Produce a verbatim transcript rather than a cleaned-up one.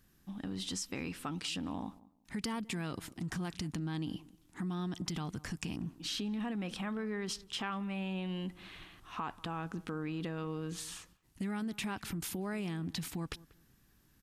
It was just very functional. Her dad drove and collected the money. Her mom did all the cooking. She knew how to make hamburgers, chow mein, hot dogs, burritos. They were on the truck from four a.m. to four p.m.